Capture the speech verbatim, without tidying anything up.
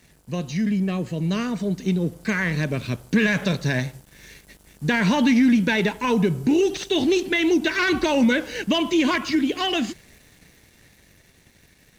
Wat jullie nou vanavond in elkaar hebben gepletterd, hè? Daar hadden jullie bij de oude Broeks toch niet mee moeten aankomen, want die had jullie alle...